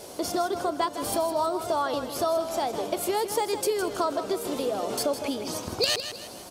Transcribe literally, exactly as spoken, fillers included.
The snow to come back for so long, so I am so excited. If you're excited too, comment this video. So peace.